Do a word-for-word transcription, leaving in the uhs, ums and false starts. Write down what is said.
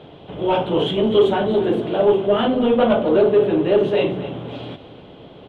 cuatrocientos años de esclavos, ¿cuándo iban a poder defenderse?